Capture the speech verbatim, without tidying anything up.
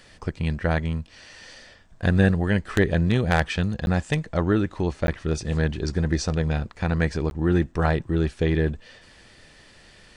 clicking and dragging. And then we're going to create a new action, and I think a really cool effect for this image is going to be something that kind of makes it look really bright, really faded.